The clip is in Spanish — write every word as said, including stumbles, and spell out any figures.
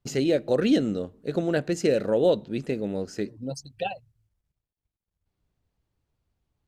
y seguía corriendo. Es como una especie de robot, ¿viste? Como se, no se cae.